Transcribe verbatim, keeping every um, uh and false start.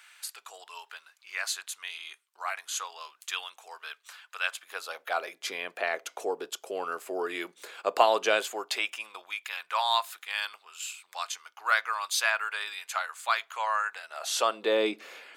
It's the cold open. Yes, it's me riding solo, Dylan Corbett, but that's because I've got a jam-packed Corbett's Corner for you. Apologize for taking the weekend off. Again, was watching McGregor on Saturday, the entire fight card, and uh, Sunday